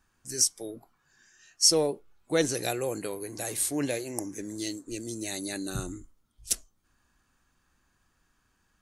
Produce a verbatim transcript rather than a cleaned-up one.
zesibhuku. So kwenzeka londo ke ndayifunda ingqumbe yeminyanya nami.